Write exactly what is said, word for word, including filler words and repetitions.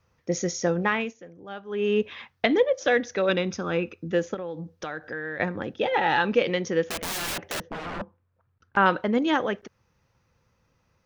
this is so nice and lovely. And then it starts going into like this little darker. I'm like, yeah, I'm getting into this. Like, I like this now. Um, and then yeah, like